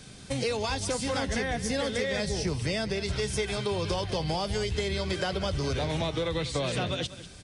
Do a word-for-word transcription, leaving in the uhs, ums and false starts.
Eu acho que se, não, greve, se não tivesse chovendo, eles desceriam do, do automóvel e teriam me dado uma dura. Dava uma dura gostosa.